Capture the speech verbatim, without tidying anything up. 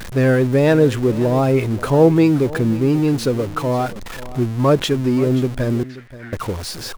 Their advantage would lie in combing the convenience of a cart with much of the independent horses.